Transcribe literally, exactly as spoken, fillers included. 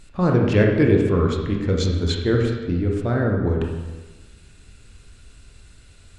Pod objected at first because of the scarcity of firewood.